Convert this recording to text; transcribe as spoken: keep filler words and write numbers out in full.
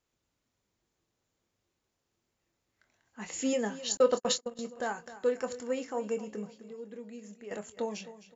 афина что то пошло не так только в твоих алгоритмах или у других сберов тоже